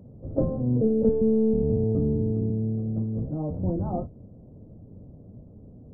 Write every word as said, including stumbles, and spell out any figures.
I'll point out